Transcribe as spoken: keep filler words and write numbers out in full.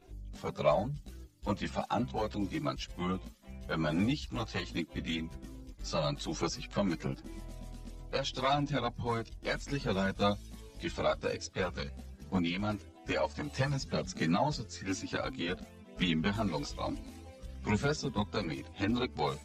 Vertrauen und die Verantwortung, die man spürt, wenn man nicht nur Technik bedient, sondern Zuversicht vermittelt. Der Strahlentherapeut, ärztlicher Leiter, gefragter Experte und jemand, der auf dem Tennisplatz genauso zielsicher agiert wie im Behandlungsraum. Professor Doktor Med Hendrik Wolf